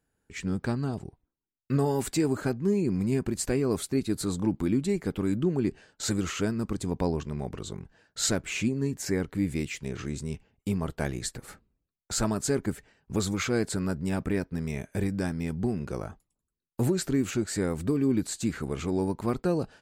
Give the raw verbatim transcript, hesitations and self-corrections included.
канаву. Но в те выходные мне предстояло встретиться с группой людей, которые думали совершенно противоположным образом, с общиной Церкви Вечной Жизни имморталистов. Сама церковь возвышается над неопрятными рядами бунгало, выстроившихся вдоль улиц тихого жилого квартала,